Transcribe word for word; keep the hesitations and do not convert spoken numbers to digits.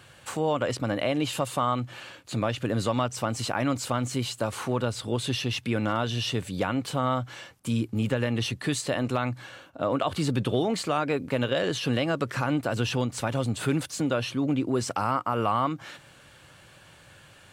vor. Da ist man dann ähnlich verfahren. Zum Beispiel im Sommer zwanzig einundzwanzig, da fuhr das russische Spionageschiff Janta die niederländische Küste entlang. Und auch diese Bedrohungslage generell ist schon länger bekannt. Also schon zweitausendfünfzehn, da schlugen die U S A Alarm.